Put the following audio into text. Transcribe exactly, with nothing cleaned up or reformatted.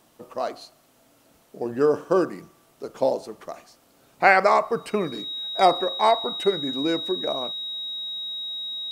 of Christ, or you're hurting the cause of Christ. I had opportunity after opportunity to live for God.